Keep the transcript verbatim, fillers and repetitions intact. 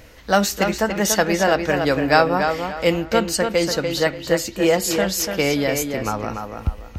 L'austeritat de sa vida la perllongava en tots aquells objectes i éssers que ella estimava.